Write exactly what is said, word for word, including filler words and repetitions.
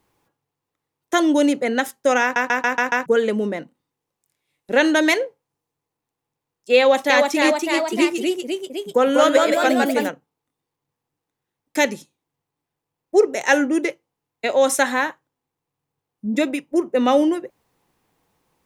tan ngoni ɓe naftora golle mumen. Renndo men ƴeewata tigi tigi tigi gollooɓe e fannu final. Kadi ɓurɓe aldude e oo sahaa njoɓi ɓurɓe mawnuɓe.